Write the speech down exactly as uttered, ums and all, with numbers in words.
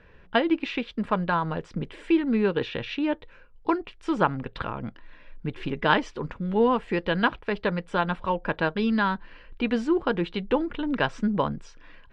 All die Geschichten von damals mit viel Mühe recherchiert und zusammengetragen. Mit viel Geist und Humor führt der Nachtwächter mit seiner Frau Katharina die Besucher durch die dunklen Gassen Bonns.